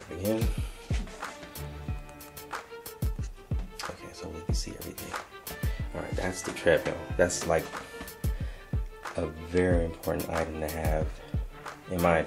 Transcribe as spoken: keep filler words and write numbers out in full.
Again. Okay, so we can see everything. All right, that's the treadmill. That's like a very important item to have, in my